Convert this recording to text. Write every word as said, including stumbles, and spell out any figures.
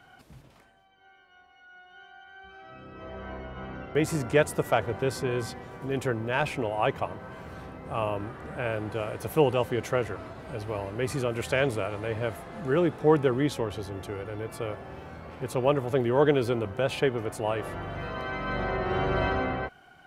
Macy's gets the fact that this is an international icon, um, and uh, it's a Philadelphia treasure as well. And Macy's understands that, and they have really poured their resources into it, and it's a, it's a wonderful thing. The organ is in the best shape of its life.